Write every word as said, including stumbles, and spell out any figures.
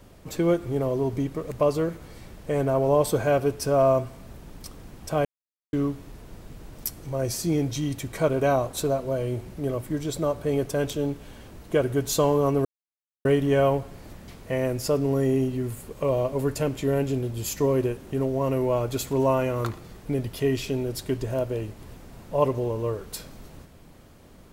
to it, you know, a little beeper, a buzzer, and I will also have it uh, tied to my C N G to cut it out, so that way, you know, if you're just not paying attention, you've got a good song on the radio, and suddenly you've uh, overtemped your engine and destroyed it. You don't want to uh, just rely on an indication. It's good to have a audible alert.